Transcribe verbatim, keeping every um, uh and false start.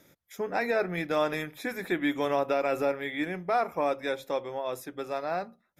چون اگر میدانیم چیزی که بیگناه در نظر میگیریم برخواهد گشت تا به ما آسیب بزنند